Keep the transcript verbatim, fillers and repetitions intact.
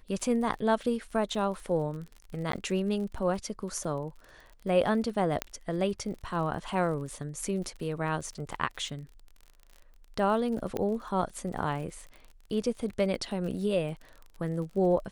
Yet in that lovely, fragile form, in that dreaming, poetical soul, lay undeveloped a latent power of heroism soon to be aroused into action. Darling of all hearts and eyes, Edith had been at home a year when the War of